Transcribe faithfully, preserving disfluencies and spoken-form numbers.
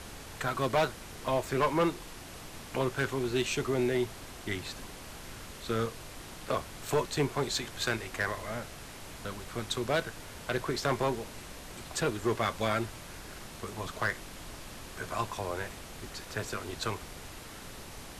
Can't go bad off the allotment. All I paid for was the sugar and the yeast. So, oh, fourteen point six percent it came out right, so which wasn't too bad. I had a quick sample. You can tell it was rhubarb wine, but it was quite a bit of alcohol in it. You taste it on your tongue.